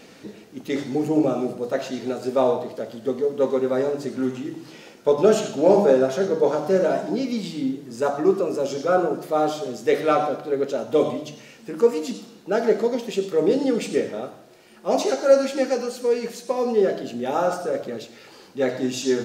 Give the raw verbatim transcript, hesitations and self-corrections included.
i tych muzułmanów, bo tak się ich nazywało, tych takich dogorywających ludzi, podnosi głowę naszego bohatera i nie widzi zaplutą, zażyganą twarz zdechlaka, którego trzeba dobić, tylko widzi nagle kogoś, kto się promiennie uśmiecha, a on się akurat uśmiecha do swoich wspomnień, jakichś miast, jakieś, jakieś